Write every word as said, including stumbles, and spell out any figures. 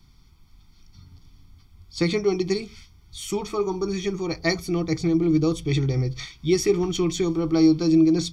section twenty three, suit for compensation for acts not actionable without special damage, ये सिर्फ उन suit से ऊपर अप्लाई होता है जिनके अंदर